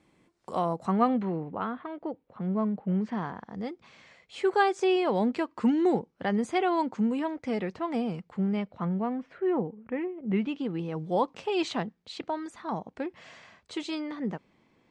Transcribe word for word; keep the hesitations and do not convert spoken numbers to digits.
어, 관광부와 한국관광공사는 휴가지 원격 근무라는 새로운 근무 형태를 통해 국내 관광 수요를 늘리기 위해 워케이션 시범 사업을 추진한다.